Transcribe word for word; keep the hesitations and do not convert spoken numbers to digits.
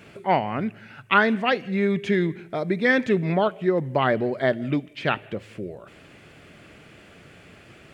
on, I invite you to uh, begin to mark your Bible at Luke chapter four.